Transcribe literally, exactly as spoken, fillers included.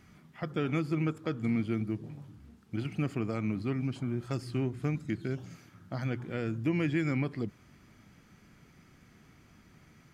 حتى ينزل متقدم من جندوب، ما نجمش نفرض على النزول مش نخصوه، فهمت كيف؟ احنا دوما يجينا مطلب